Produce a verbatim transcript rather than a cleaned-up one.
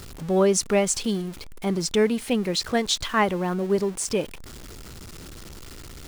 The boy's breast heaved, and his dirty fingers clenched tight around the whittled stick.